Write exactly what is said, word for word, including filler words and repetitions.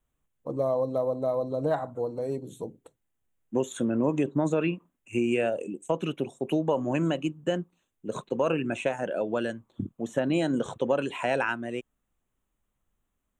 ولا ولا ولا ولا لعب ولا ايه بالظبط؟ بص، من وجهة نظري هي فترة الخطوبة مهمة جدا لاختبار المشاعر أولا، وثانيا لاختبار الحياة العملية.